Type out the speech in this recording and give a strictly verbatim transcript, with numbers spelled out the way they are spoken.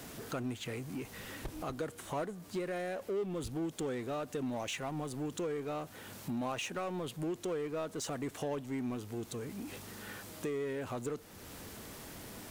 करनी चाहिए। अगर फ़र्द जिहड़ा है वो मजबूत होएगा तो मुआशरा मजबूत होएगा, मुआशरा मजबूत होएगा तो साडी फौज भी मजबूत होएगी। तो हज़रत